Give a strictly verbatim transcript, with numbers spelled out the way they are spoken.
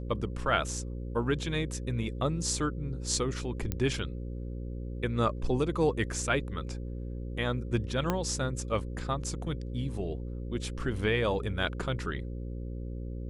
of the press originates in the uncertain social condition, in the political excitement, and the general sense of consequent evil which prevail in that country.